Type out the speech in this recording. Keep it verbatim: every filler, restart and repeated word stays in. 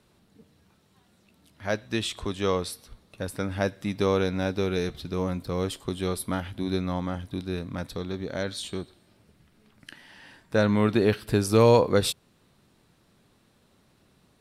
حدش کجاست که اصلا حدی داره نداره، ابتدا و انتهاش کجاست، محدود نامحدود، مطالبی عرض شد. در مورد اقتضا و